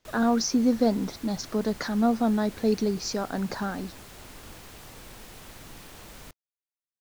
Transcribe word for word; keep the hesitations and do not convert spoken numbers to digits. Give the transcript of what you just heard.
Awr sydd i fynd nes bod y canolfannau pleidleisio yn cau.